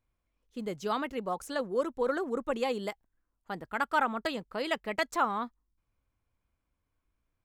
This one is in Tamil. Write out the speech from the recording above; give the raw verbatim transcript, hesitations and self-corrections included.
இந்த ஜியாமெட்ரி பாக்ஸ்ல ஒரு பொருளும் உருப்படியா இல்ல. அந்த கடக்காரன் மட்டும் என் கைல கெடச்சான்.